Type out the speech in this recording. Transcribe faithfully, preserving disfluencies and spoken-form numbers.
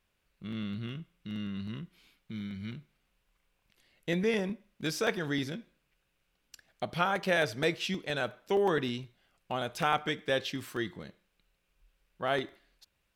Mm-hmm. Mm-hmm. Mm-hmm. And then the second reason, a podcast makes you an authority on a topic that you frequent, right?